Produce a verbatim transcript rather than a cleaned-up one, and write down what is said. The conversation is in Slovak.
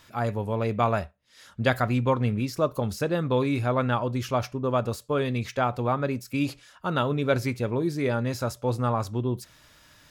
aj vo volejbale. Vďaka výborným výsledkom v sedemboji Helena odišla študovať do Spojených štátov amerických a na univerzite v Louisiane sa spoznala s budúcim